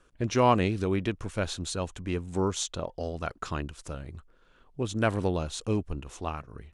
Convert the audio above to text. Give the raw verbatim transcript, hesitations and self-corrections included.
And Johnny, though he did profess himself to be averse to all that kind of thing, was nevertheless open to flattery.